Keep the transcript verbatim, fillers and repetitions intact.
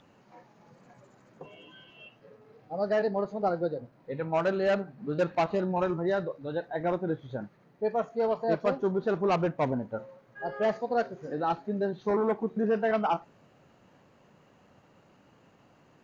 আমার গাড়ি মডেল সম্বন্ধে আরেকবার জানেন। এটা মডেল ইয়ার দুই হাজার পাঁচ এর মডেল ভাইয়া, দুই হাজার এগারো তে রেজিস্ট্রেশন। পেপারস কি অবস্থায় আছে? পেপার চব্বিশ এর ফুল আপডেট পাবেন এটা। আর প্রাইস কত রাখতেছে? এটা আজকে ষোলো লক্ষ ত্রিশ হাজার টাকা।